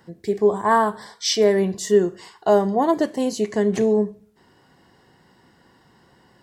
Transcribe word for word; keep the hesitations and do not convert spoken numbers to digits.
people are sharing too. Um, one of the things you can do